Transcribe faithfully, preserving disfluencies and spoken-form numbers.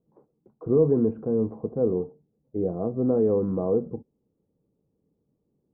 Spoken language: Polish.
Królowie mieszkają w hotelu, ja wynająłem mały pokój.